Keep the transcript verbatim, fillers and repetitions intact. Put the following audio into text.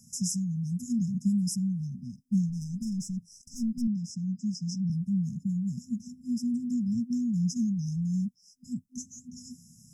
其实我们在聊天的时候也也聊到说，看病的时候就其实很多人会问，看病的时候那个如果晚上来呢，那刚刚